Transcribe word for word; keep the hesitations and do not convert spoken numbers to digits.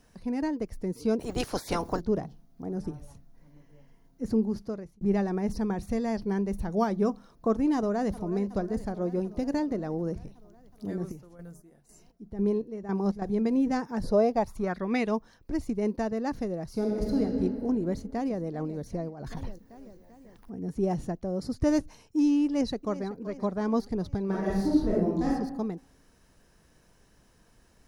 General de Extensión y Difusión Cultural. Buenos días. Es un gusto recibir a la maestra Marcela Hernández Aguayo, coordinadora de Fomento al Desarrollo Integral de la U D G. Buenos días. Buenos días. Y también le damos la bienvenida a Zoe García Romero, presidenta de la Federación Estudiantil Universitaria de la Universidad de Guadalajara. Buenos días a todos ustedes y les recordamos que nos pueden mandar sus preguntas, sus comentarios.